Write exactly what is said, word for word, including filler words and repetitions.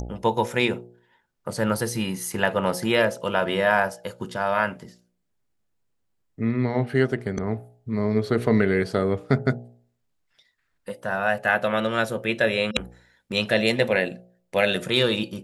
un poco frío. Entonces no sé si, si la conocías o la habías escuchado antes. No, fíjate que no, no, no soy familiarizado. Estaba, estaba tomando una sopita bien, bien caliente por el, por el frío y,